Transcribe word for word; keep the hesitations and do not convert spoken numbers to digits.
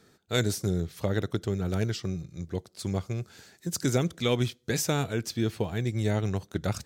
Ja, das ist eine Frage, da könnte man alleine schon einen Blog zu machen. Insgesamt glaube ich besser, als wir vor einigen Jahren noch gedacht